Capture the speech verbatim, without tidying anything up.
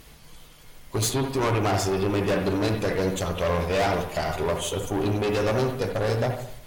Quest'ultimo rimase irrimediabilmente agganciato al Real Carlos e fu immediatamente preda